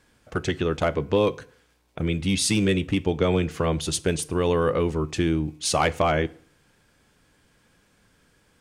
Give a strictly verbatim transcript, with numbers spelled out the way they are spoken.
particular type of book? I mean, do you see many people going from suspense thriller over to sci-fi?